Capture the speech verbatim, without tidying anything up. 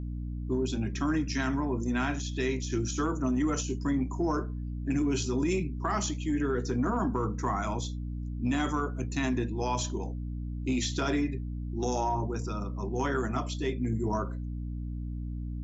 who was an Attorney General of the United States, who served on the U S Supreme Court, and who was the lead prosecutor at the Nuremberg trials, never attended law school. He studied law with a, a lawyer in upstate New York,